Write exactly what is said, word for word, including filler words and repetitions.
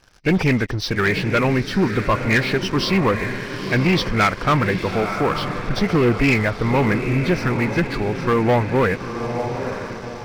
Then came the consideration that only two of the Buccaneer ships were seaworthy, and these could not accommodate the whole force, particularly being at the moment indifferently victualled for a long voyage.